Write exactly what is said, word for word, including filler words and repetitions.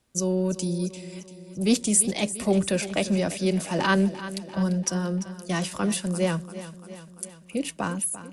So die wichtigsten Eckpunkte sprechen wir auf jeden Fall an. Und ähm, ja, ich freue mich schon sehr. Viel Spaß!